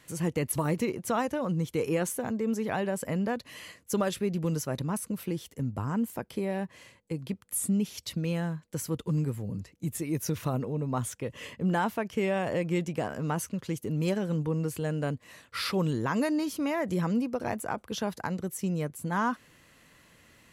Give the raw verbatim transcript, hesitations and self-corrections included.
Das ist halt der zweite, zweite und nicht der erste, an dem sich all das ändert. Zum Beispiel die bundesweite Maskenpflicht im Bahnverkehr äh, gibt's nicht mehr. Das wird ungewohnt, I C E zu fahren ohne Maske. Im Nahverkehr äh, gilt die Maskenpflicht in mehreren Bundesländern schon lange nicht mehr. Die haben die bereits abgeschafft, andere ziehen jetzt nach.